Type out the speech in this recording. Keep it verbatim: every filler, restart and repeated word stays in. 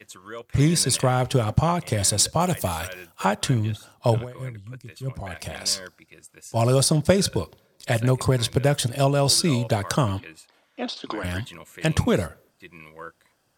Please subscribe to our podcast at Spotify, iTunes, or wherever you get your podcasts. Follow us on Facebook at No Credits Production L L C dot com, Instagram, and Twitter.